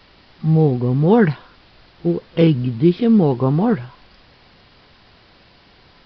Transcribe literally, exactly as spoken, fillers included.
Mågamål. Hun eide ikke mågamål.